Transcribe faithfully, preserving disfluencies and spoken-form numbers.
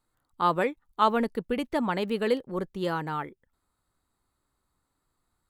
அவள் அவனுக்குப் பிடித்த மனைவிகளில் ஒருத்தியானாள்.